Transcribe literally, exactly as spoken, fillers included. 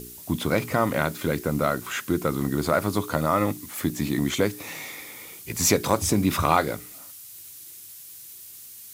gut zurechtkam. Er hat vielleicht dann da, spürt da so eine gewisse Eifersucht, keine Ahnung, fühlt sich irgendwie schlecht. Jetzt ist ja trotzdem die Frage,